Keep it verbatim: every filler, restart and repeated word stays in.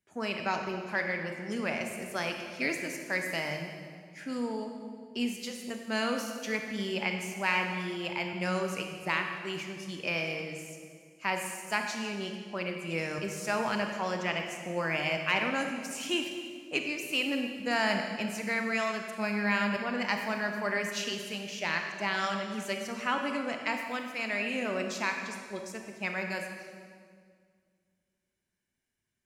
point about being partnered with Lewis is like, here's this person who is just the most drippy and swaggy and knows exactly who he is, has such a unique point of view, is so unapologetic for it. I don't know if you've seen if you've seen the, the Instagram reel that's going around, one of the F one reporters chasing Shaq down, and he's like, so how big of an F one fan are you? And Shaq just looks at the camera and goes,